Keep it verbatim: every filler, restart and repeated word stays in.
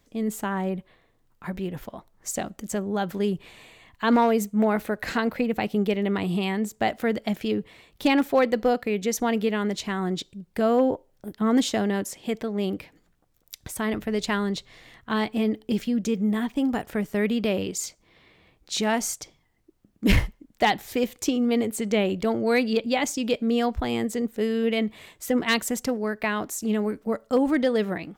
inside are beautiful. So that's a lovely, I'm always more for concrete if I can get it in my hands. But for the, if you can't afford the book or you just want to get on the challenge, go on the show notes, hit the link, sign up for the challenge. Uh, and if you did nothing but for thirty days, just that fifteen minutes a day, don't worry. Yes, you get meal plans and food and some access to workouts. You know, we're, we're over delivering.